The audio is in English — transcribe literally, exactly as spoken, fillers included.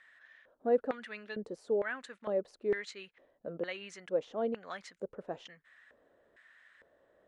I have come to England to soar out of my obscurity and blaze into a shining light of the profession.